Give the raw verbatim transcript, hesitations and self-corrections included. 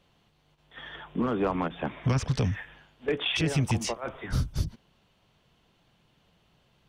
Bună ziua, Moise. Vă ascultăm. Deci, Ce simțiți? Comparație...